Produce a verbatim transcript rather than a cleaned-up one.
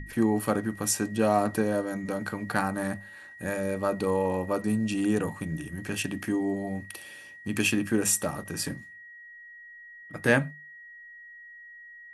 più, fare più passeggiate, avendo anche un cane, eh, vado, vado in giro, quindi mi piace di più, mi piace di più l'estate, sì. A te?